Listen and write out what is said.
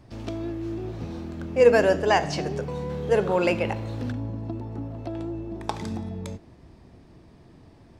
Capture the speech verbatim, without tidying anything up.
ഈ ഒരു പരുവത്തിൽ അരച്ചെടുത്തു. ഇതൊരു ബോളിലേക്ക് ഇടാം.